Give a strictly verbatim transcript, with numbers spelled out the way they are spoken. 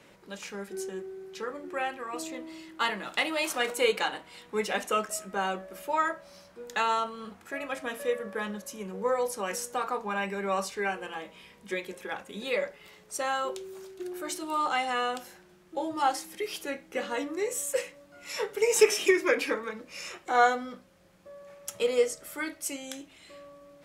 Not sure if it's a German brand or Austrian. I don't know. Anyways, my take on it, which I've talked about before. Um, pretty much my favorite brand of tea in the world, so I stock up when I go to Austria and then I drink it throughout the year. So, first of all, I have Oma's Früchtegeheimnis. Please excuse my German. Um, it is fruit tea